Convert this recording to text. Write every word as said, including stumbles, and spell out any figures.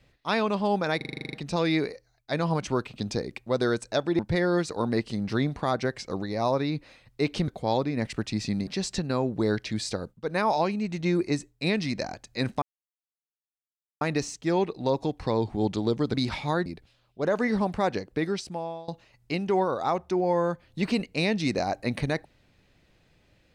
I own a home, and I can tell you, I know how much work it can take. Whether it's everyday repairs or making dream projects a reality, it can be quality and expertise you need just to know where to start. But now all you need to do is Angie that and find a skilled local pro who will deliver the hard. Whatever your home project, big or small, indoor or outdoor, you can Angie that and connect